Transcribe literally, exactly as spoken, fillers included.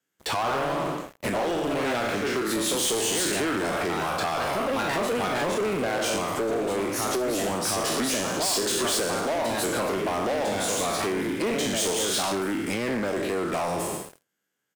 Toggle, and all the money I contribute to Social Security, I pay my toggle. My company, my company matched my four oh one contribution at six percent. The company by law, so I pay into Social Security and Medicare dollar